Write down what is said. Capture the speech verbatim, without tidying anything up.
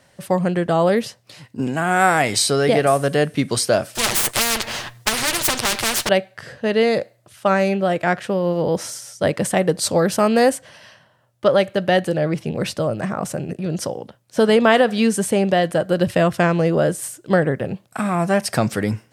four hundred dollars. Nice. So they yes. get all the dead people stuff. Yes. And I heard it on podcasts, but I couldn't find like actual like a cited source on this. But like the beds and everything were still in the house and even sold. So they might have used the same beds that the DeFeo family was murdered in. Oh, that's comforting.